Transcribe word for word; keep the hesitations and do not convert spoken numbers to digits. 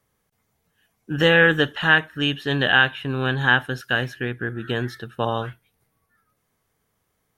There, the pack leaps into action when half a skyscraper begins to fall.